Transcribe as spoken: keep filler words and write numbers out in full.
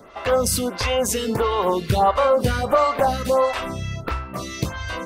ganso dizendo gobble, gobble, gobble.